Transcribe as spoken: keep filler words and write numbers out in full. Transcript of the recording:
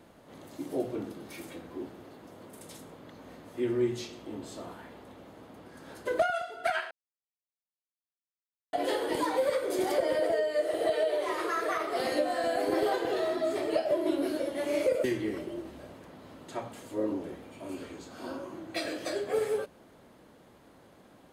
He opened the chicken coop. He reached inside. Digging, tucked firmly under his arm.